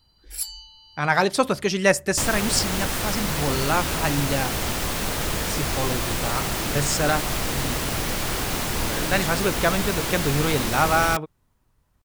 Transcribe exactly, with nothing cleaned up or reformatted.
Ανακάλυψα στο δύο χιλιάδες τέσσερα, ήμουν σε μια φάση πολλά χαλιά ψυχολογικά. Τέσσερα. Ήταν η φάση που πιάμε και το πιάνε το γύρο η Ελλάδα.